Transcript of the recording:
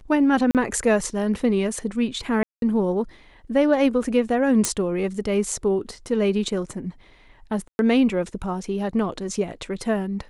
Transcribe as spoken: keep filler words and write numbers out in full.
When Madame Max Goesler and Phineas had reached Harrington Hall, they were able to give their own story of the day's sport to Lady Chiltern, as the remainder of the party had not as yet returned.